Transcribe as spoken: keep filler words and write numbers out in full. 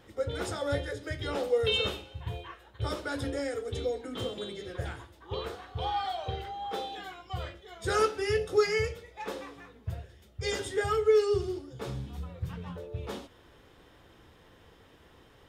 But that's all right, just make your own words up. Talk about your dad and what you're going to do to him when you get to die. Jump in quick, it's your rule.